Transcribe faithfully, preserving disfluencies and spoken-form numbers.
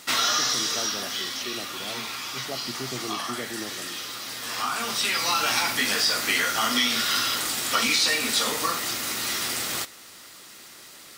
Es central de la selección natural es la actitud evolutiva de un organismo. I don't see a lot of happiness up here. I mean, are you saying it's over?